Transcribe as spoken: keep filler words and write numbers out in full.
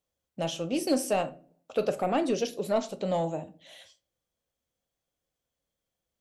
нашего бизнеса кто-то в команде уже узнал что-то новое.